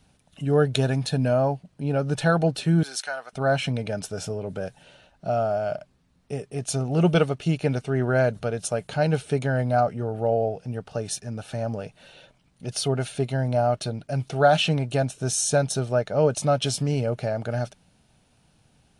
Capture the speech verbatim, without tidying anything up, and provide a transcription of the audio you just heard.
you're getting to know, you know, the Terrible Twos is kind of a thrashing against this a little bit. Uh, it, it's a little bit of a peek into Three Red, but it's like kind of figuring out your role and your place in the family. It's sort of figuring out and, and thrashing against this sense of like, oh, it's not just me. Okay, I'm going to have to